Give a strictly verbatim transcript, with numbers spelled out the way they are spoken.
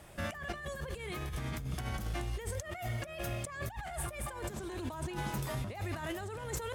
Gotta live and get it. Listen to me, big time. This tastes so just a little bossy. Everybody knows a Rolling Stone